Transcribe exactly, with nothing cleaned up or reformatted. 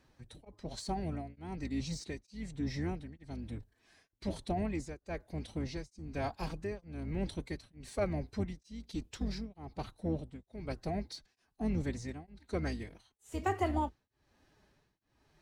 de trois pour cent au lendemain des législatives de juin deux mille vingt-deux. Pourtant, les attaques contre Jacinda Ardern montrent qu'être une femme en politique est toujours un parcours de combattante, en Nouvelle-Zélande comme ailleurs. C'est pas tellement